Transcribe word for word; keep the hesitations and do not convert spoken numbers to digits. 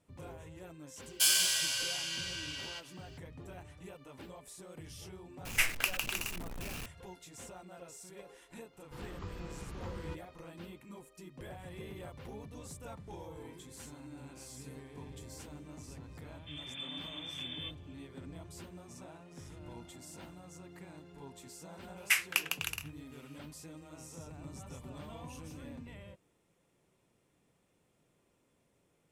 Да, я настигну тебя, мне не важно когда. Я давно все решил на закат, несмотря полчаса на рассвет. Это время не спорю, я проникну в тебя, и я буду с тобой. Полчаса на рассвет, полчаса на закат. Нас давно живет, не вернемся назад. Полчаса на закат, полчаса на рассвет. Не вернемся назад, нас давно уже нет.